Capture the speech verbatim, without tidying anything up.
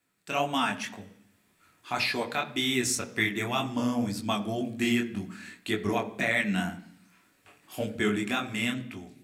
Traumático. Rachou a cabeça, perdeu a mão, esmagou o dedo, quebrou a perna, rompeu o ligamento.